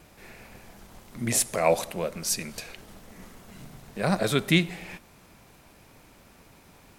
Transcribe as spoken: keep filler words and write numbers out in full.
missbraucht worden sind. Ja, also die